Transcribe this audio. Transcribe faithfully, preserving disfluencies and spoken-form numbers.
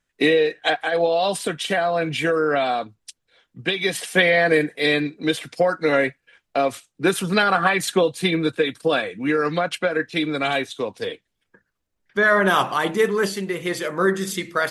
It, I, I will also challenge your uh, biggest fan and, and Mister Portnoy of this was not a high school team that they played. We are a much better team than a high school team. Fair enough. I did listen to his emergency press